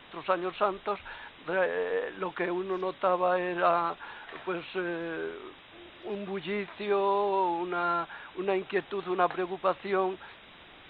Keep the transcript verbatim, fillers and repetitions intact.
otros años santos, eh, lo que uno notaba era pues eh, un bullicio, una, una inquietud, una preocupación